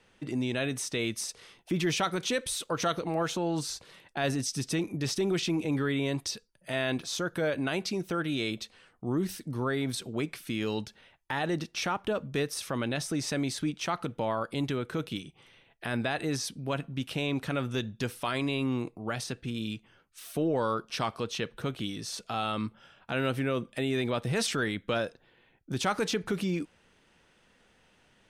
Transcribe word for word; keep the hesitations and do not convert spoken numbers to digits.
in the United States features chocolate chips or chocolate morsels as its disting- distinguishing ingredient. And circa nineteen thirty-eight, Ruth Graves Wakefield added chopped up bits from a Nestle semi-sweet chocolate bar into a cookie. And that is what became kind of the defining recipe for chocolate chip cookies. Um, I don't know if you know anything about the history, but the chocolate chip cookie